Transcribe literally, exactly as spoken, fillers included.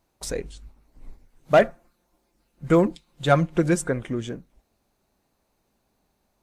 oxides. But don't jump to this conclusion.